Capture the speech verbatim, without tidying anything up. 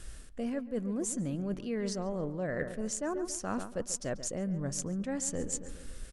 They have been listening with ears all alert for the sound of soft footsteps and rustling dresses.